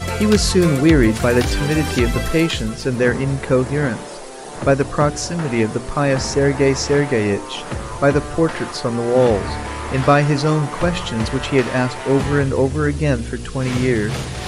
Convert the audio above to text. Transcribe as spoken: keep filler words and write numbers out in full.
He was soon wearied by the timidity of the patients and their incoherence, by the proximity of the pious Sergei Sergeyevich, by the portraits on the walls, and by his own questions which he had asked over and over again for twenty years,